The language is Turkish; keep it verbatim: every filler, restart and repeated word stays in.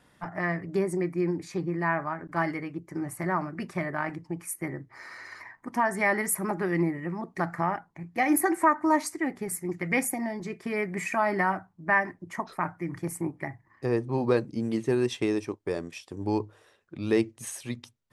e, gezmediğim şehirler var. Galler'e gittim mesela ama bir kere daha gitmek isterim. Bu tarz yerleri sana da öneririm mutlaka. Ya insanı farklılaştırıyor kesinlikle. Beş sene önceki Büşra'yla ben çok farklıyım kesinlikle. Evet, bu ben İngiltere'de şeyi de çok beğenmiştim. Bu Lake District